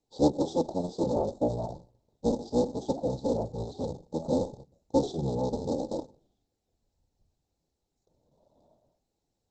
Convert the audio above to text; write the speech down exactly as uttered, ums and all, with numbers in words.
谁不是空气来风啊？你谁不是空气来风是不可以，不是你那个那个的。